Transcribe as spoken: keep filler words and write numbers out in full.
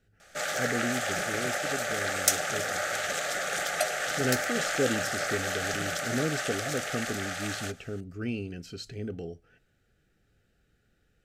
I believe the voice of the brain is purpose. When I first studied sustainability, I noticed a lot of companies using the term green and sustainable